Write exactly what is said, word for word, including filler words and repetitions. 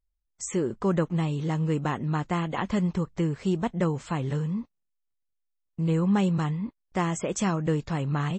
Sự cô độc này là người bạn mà ta đã thân thuộc từ khi bắt đầu phải lớn. Nếu may mắn, ta sẽ chào đời thoải mái